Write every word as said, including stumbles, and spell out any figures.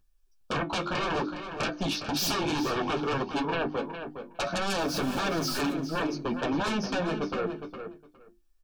рукокрылых практически все виды рукокрылых Европы охраняются Бернской и Боннской конвенциями, которые